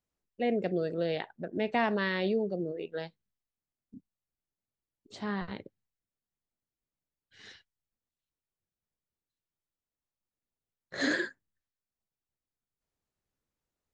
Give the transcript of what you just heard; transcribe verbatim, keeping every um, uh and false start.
เล่นกับหนูอีกเลยอ่ะแบบไม่กล้ามายุ่งกับหนูอีกเลยใช่